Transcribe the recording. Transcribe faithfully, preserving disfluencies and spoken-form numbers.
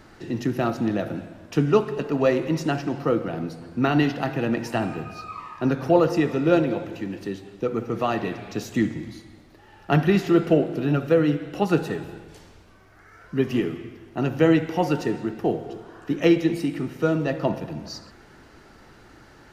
in two thousand eleven to look at the way international programmes managed academic standards and the quality of the learning opportunities that were provided to students. I'm pleased to report that in a very positive review and a very positive report, the agency confirmed their confidence